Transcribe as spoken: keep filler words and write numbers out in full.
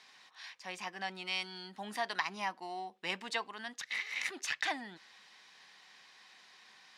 저희 작은 언니는 봉사도 많이 하고 외부적으로는 참 착한